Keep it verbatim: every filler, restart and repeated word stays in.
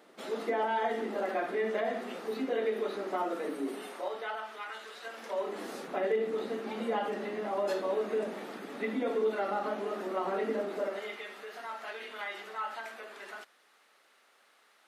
कुछ क्या रहा है, जिस तरह का ट्रेंड है उसी तरह के क्वेश्चन सॉल्व करिए। बहुत ज्यादा पुराना क्वेश्चन, बहुत पहले भी क्वेश्चन इजी आते थे और बहुत द्वितीय ग्रोथ रहता था, तुरंत हो रहा, लेकिन अब उस तरह नहीं है। कैलकुलेशन आप तगड़ी बनाइए, जितना अच्छा कैलकुलेशन